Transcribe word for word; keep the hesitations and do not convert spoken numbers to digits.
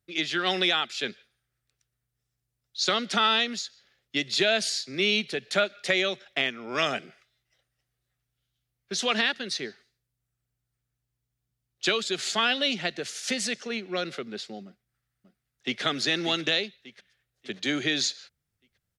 is your only option. Sometimes you just need to tuck tail and run. This is what happens here. Joseph finally had to physically run from this woman. He comes in one day to do his